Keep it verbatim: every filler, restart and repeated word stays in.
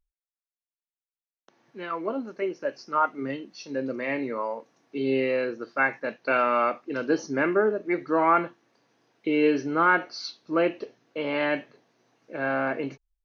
Now, one of the things that's not mentioned in the manual is the fact that uh, you know, this member that we've drawn is not split at uh, into